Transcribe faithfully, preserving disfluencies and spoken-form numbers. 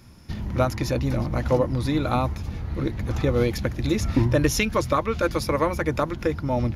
Polanski said, you know, like Robert Musil art would appear very expected least. Mm-hmm. Then the sync was doubled. That was sort of almost like a double take moment.